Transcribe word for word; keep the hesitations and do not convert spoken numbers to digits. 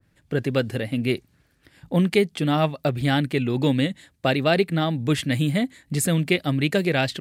प्रतिबद्ध रहेंगे। उनके चुनाव अभियान के लोगों में पारिवारिक नाम बुश नहीं है, जिसे उनके अमेरिका के राष्ट्र